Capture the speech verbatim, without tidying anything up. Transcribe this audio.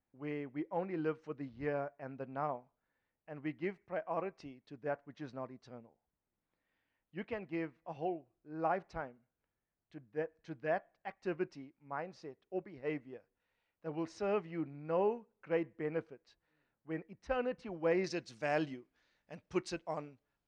where we only live for the here and the now, and we give priority to that which is not eternal. You can give a whole lifetime to that, to that activity, mindset, or behavior that will serve you no great benefit when eternity weighs its value and puts it on